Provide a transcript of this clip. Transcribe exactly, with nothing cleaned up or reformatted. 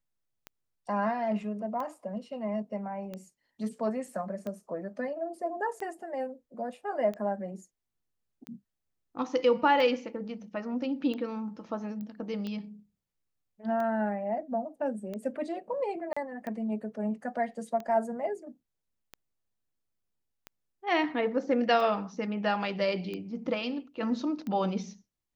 Ah, ajuda bastante, né? Ter mais disposição para essas coisas. Eu tô indo de segunda a sexta mesmo, igual eu te falei aquela vez. Nossa, eu parei, você acredita? Faz um tempinho que eu não tô fazendo academia. Ah, é bom fazer. Você podia ir comigo, né? Na academia que eu tô indo, fica perto da sua casa mesmo. É, aí você me dá, você me dá uma ideia de, de treino, porque eu não sou muito boa nisso.